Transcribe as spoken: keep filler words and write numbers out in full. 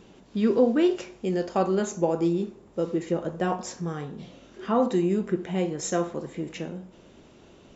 You awake in a toddler's body but with your adult mind. How do you prepare yourself for the future?